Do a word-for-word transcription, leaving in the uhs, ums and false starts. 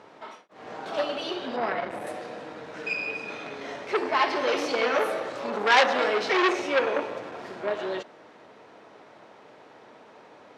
Katie Morris. Congratulations. Congratulations. Thank you. Congratulations.